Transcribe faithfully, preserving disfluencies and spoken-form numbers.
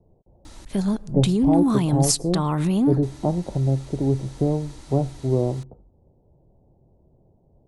Philip, do you know I am starving? It is unconnected with the film Westworld.